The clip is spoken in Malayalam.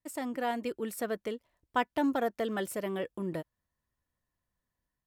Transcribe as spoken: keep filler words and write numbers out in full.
മകരസംക്രാന്തി ഉത്സവത്തിൽ പട്ടം പറത്തൽ മത്സരങ്ങൾ ഉണ്ട്.